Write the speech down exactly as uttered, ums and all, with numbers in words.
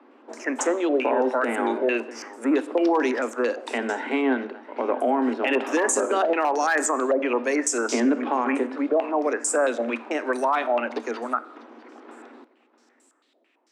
continually falls down, is the authority of this. And the hand or the arm is on and top. And if this is not in our lives on a regular basis, in the we, pocket, we, we don't know what it says, and we can't rely on it because we're not